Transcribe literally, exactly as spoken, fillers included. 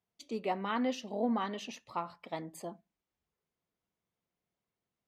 die germanisch-romanische Sprachgrenze.